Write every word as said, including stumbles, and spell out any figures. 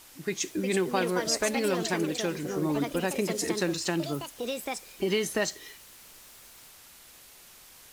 which, you know, while we're spending a long time with the children for a moment, but I think it's, it's understandable. It is that... It is that